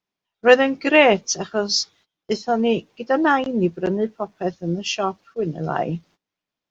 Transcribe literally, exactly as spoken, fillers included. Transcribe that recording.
Roedd e'n grêt achos daethon ni gyda nain i brynu popeth yn y siop fwy neu lai.